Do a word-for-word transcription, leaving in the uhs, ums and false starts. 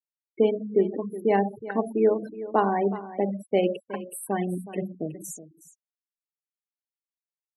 Dim digwyddiad cofiwch bai benthyg ac sain Griffiths.